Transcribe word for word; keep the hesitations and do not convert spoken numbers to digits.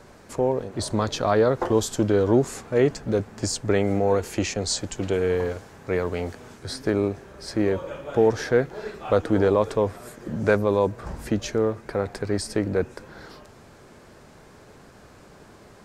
Four is much higher, close to the roof height, that this brings more efficiency to the rear wing. You still see a Porsche, but with a lot of developed feature characteristic that